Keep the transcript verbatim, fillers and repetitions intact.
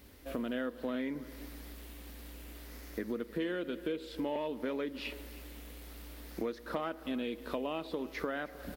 from an airplane, it would appear that this small village was caught in a colossal trap